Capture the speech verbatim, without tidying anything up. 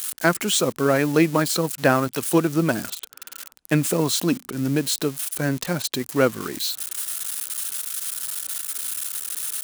After supper I laid myself down at the foot of the mast, and fell asleep in the midst of fantastic reveries.